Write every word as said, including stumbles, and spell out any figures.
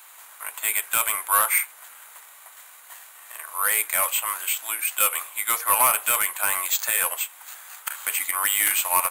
I'm going to take a dubbing brush and rake out some of this loose dubbing. You go through a lot of dubbing tying these tails, but you can reuse a lot of